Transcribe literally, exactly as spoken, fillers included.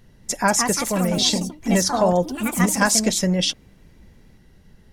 It's Ascus formation and is called an Ascus initial.